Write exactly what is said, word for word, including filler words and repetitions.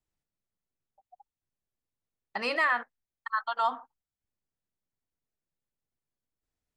อันนี้นานนานแล้วเนาะ